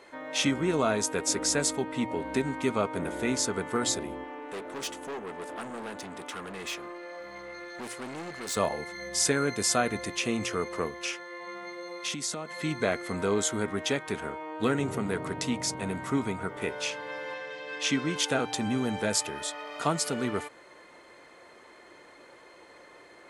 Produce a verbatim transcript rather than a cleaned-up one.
She realized that successful people didn't give up in the face of adversity, they pushed forward with unrelenting determination. With renewed resolve, Sarah decided to change her approach. She sought feedback from those who had rejected her, learning from their critiques and improving her pitch. She reached out to new investors, constantly refining